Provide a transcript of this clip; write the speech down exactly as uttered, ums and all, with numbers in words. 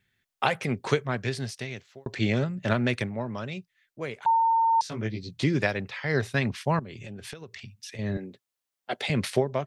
I can quit my business day at four P M and I'm making more money. Wait, I somebody to do that entire thing for me in the Philippines. And I pay him four bucks